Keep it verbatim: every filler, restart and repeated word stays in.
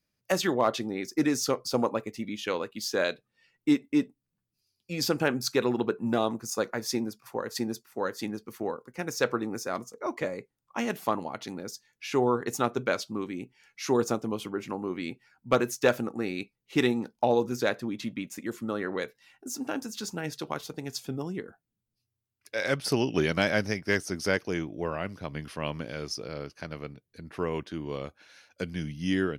as you're watching these, it is so, somewhat like a T V show, like you said. It it you sometimes get a little bit numb because like I've seen this before, I've seen this before, I've seen this before. But kind of separating this out, it's like, okay, I had fun watching this. Sure, it's not the best movie. Sure, it's not the most original movie, but it's definitely hitting all of the Zatoichi beats that you're familiar with. And sometimes it's just nice to watch something that's familiar. Absolutely. And I, I think that's exactly where I'm coming from as uh, kind of an intro to uh, a new year, a